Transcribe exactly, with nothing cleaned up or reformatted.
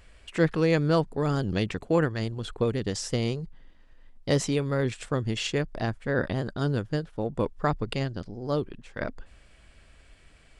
Strictly a milk run, Major Quartermain was quoted as saying, as he emerged from his ship after an uneventful but propaganda-loaded trip.